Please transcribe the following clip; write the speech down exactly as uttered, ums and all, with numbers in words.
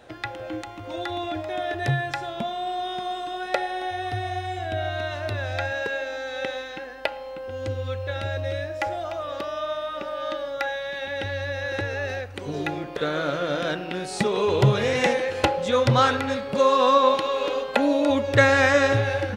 Coulter सोए जो मन को कूटे